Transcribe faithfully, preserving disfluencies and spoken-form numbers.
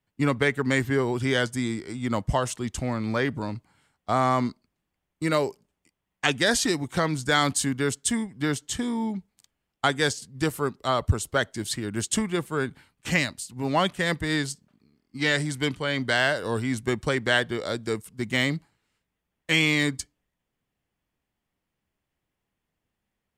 you know, Baker Mayfield, he has the, you know, partially torn labrum. Um, you know, I guess it comes down to there's two, there's two, I guess, different uh, perspectives here. There's two different camps. One camp is, yeah, he's been playing bad or he's been played bad the, uh, the, the game. And